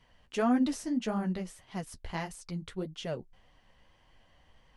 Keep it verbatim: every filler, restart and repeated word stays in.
Jaundice and jaundice has passed into a joke.